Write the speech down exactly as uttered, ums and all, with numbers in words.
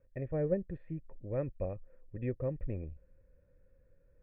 And if I went to seek Wampa, would you accompany me?